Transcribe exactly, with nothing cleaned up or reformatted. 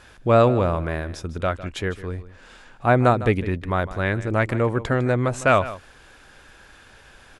Well, well, ma'am, said the doctor cheerfully. I am not bigoted to my plans, and I can overturn them myself.